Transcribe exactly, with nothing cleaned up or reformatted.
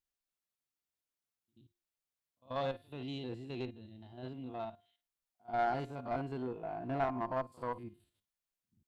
اه الفكرة دي لذيذة جدا، يعني احنا لازم نبقى، آه، عايز ابقى انزل، آه، نلعب مع بعض سوا فيفا.